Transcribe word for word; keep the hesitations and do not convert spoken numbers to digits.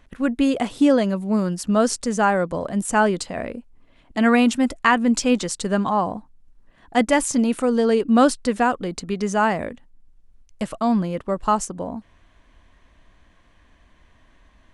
It would be a healing of wounds most desirable and salutary, an arrangement advantageous to them all, a destiny for Lily most devoutly to be desired, if only it were possible.